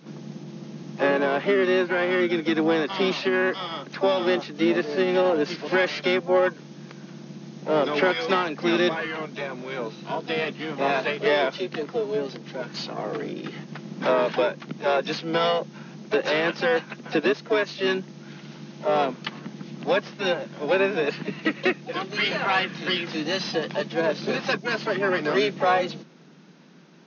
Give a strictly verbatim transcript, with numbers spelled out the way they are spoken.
And uh, here it is right here. You're going to get to win a t-shirt, a twelve inch Adidas single, this fresh skateboard. Uh, truck's not included. Buy your own damn wheels. All day at you. Yeah, yeah. yeah. Cheap to include wheels and trucks. Sorry. Uh, but uh, just mail the answer to this question. Um, what's the, what is it? Free prize to this uh, address. This address right here right now. Free prize.